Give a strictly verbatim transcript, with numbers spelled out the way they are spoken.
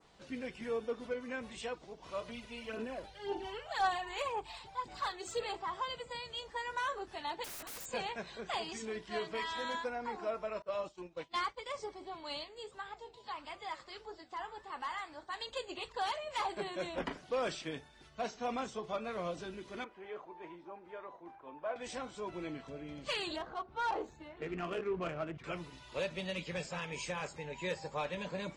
پینوکیو بگو ببینم دیشب خوب خوابیدی یا نه؟ آره از همیشه بهتر. حالا بذارین این کارو من بکنم. پینوکیو فکر نمی‌کنم این کار برات آسون باشه. نه پدرشو پدر مهم نیست. من حتی تو جنگل درختای بزرگتر رو با تبر انداختم. این که دیگه کاری نداره. باشه پس تا من صبحانه رو حاضر میکنم تو یه خورده هیزم بیار و خورد کن. بعدش هم صبحونه میخوری. خیلی خوب باشه. ببین آقای روبای حالا چیکار میکنی؟ خودت میدونی که مثل همیشه از پینوکیو استفاده میکنیم